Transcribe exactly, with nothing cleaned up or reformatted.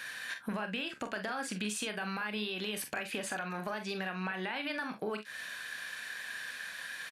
В обеих попадалась беседа Марии Ли с профессором Владимиром Малявиным о